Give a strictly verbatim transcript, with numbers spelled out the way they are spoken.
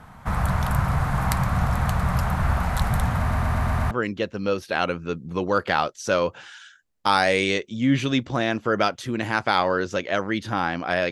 And get the most out of the, the workout. So I usually plan for about two and a half hours, like every time. I